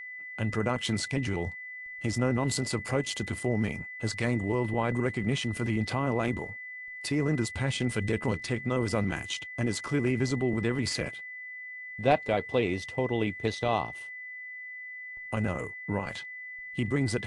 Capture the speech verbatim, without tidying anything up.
and production schedule. His no-nonsense approach to performing has gained worldwide recognition for the entire label. T-Linda's passion for Detroit techno is unmatched and is clearly visible with every set. That guy plays totally pissed off. I know, right? He brings it.